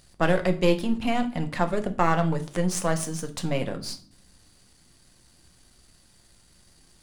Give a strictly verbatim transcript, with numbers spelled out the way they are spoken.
Butter a baking pan and cover the bottom with thin slices of tomatoes.